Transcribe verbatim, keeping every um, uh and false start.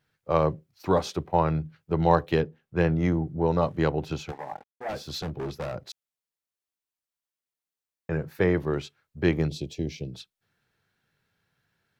uh, thrust upon the market, then you will not be able to survive. Right. It's as simple as that. And it favors big institutions.